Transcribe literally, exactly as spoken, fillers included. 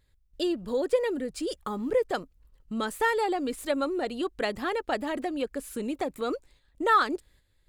ఈ భోజనం రుచి అమృతం, మసాలాల మిశ్రమం మరియు ప్రధాన పదార్ధం యొక్క సున్నితత్వం నా అంచనాలను దాటేసింది.